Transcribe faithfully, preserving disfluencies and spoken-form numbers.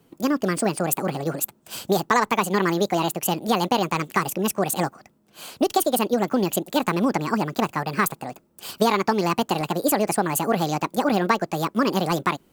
ja nauttimaan suven suurista urheilujuhlista. Miehet palavat takaisin normaaliin viikkojärjestykseen jälleen perjantaina kahdeskymmeneskuudes elokuuta. Nyt keskikesän juhlan kunniaksi kertaamme muutamia ohjelman kevätkauden haastatteluita. Vieraana Tommilla ja Petterillä kävi iso liuta suomalaisia urheilijoita ja urheilun vaikuttajia monen eri lajin pari.